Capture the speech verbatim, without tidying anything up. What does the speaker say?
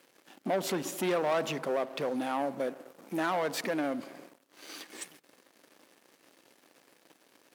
mostly theological up till now, but now it's going to